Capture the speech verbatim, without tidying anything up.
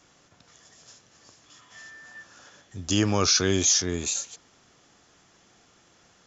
дима шесть шесть